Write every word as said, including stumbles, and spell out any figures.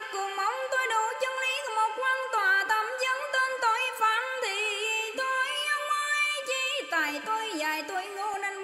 Cùng mong tôi đủ chân lý của một quan tòa tâm vấn tên tội phạm thì thôi ông ơi, chi tài tôi dài tôi ngu nên